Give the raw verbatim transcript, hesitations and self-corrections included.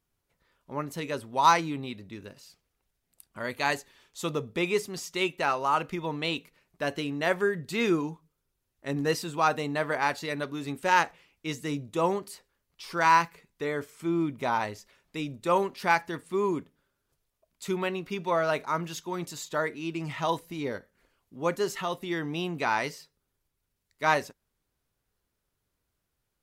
I want to tell you guys why you need to do this. All right, guys. So the biggest mistake that a lot of people make that they never do, and this is why they never actually end up losing fat, is they don't track their food, guys. They don't track their food. Too many people are like, I'm just going to start eating healthier. What does healthier mean, guys? Guys,